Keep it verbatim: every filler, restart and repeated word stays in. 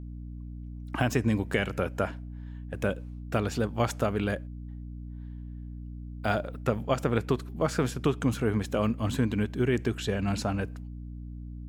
hän sitten niinku kertoi, että, että tällaisille vastaaville, ää, vastaaville, tutk- vastaaville tutkimusryhmistä on, on syntynyt yrityksiä ja ne on saaneet